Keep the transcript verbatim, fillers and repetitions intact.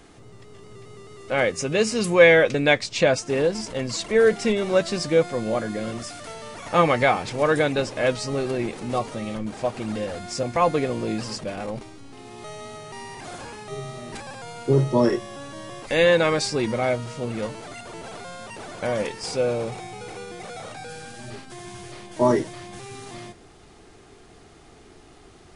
Alright, so this is where the next chest is. And Spiritomb, let's just go for water guns. Oh my gosh, water gun does absolutely nothing and I'm fucking dead. So I'm probably gonna lose this battle. Good fight. And I'm asleep, but I have a full heal. Alright, so... Fight.